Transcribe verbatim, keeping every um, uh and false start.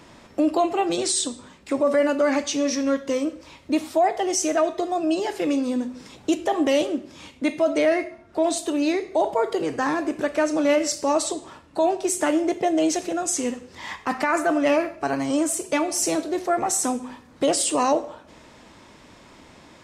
um compromisso que o governador Ratinho Júnior tem de fortalecer a autonomia feminina e também de poder construir oportunidade para que as mulheres possam conquistar independência financeira. A Casa da Mulher Paranaense é um centro de formação pessoal,